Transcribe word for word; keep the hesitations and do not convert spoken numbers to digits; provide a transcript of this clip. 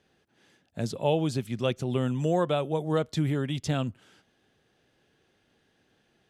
As always, if you'd like to learn more about what we're up to here at eTown,